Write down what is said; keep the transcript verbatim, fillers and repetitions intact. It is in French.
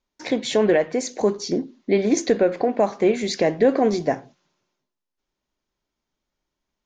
Pour l'inscription de la Thesprotie, les listes peuvent comporter jusqu'à deux candidats.